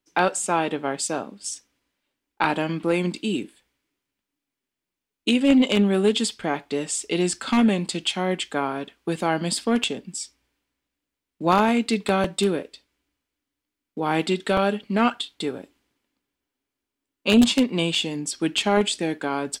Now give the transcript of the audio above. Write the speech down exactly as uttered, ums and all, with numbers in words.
outside of ourselves. Adam blamed Eve. Even in religious practice, it is common to charge God with our misfortunes. Why did God do it? Why did God not do it? Ancient nations would charge their gods